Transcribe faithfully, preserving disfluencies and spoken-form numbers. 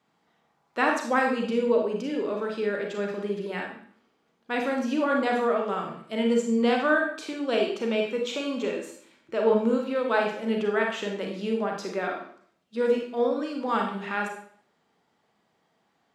That's why we do what we do over here at Joyful D V M. My friends, you are never alone, and it is never too late to make the changes that will move your life in a direction that you want to go. You're the only one who has